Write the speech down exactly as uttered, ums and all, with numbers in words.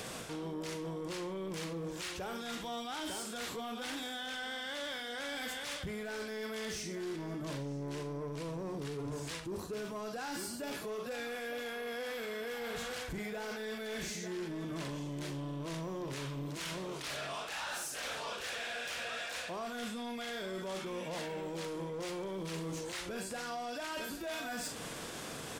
شرق با وصل خودش پیرن مشیمونو دوخته با دست خودش پیرن مشیمونو آرزومه با دعاش به سعادت برس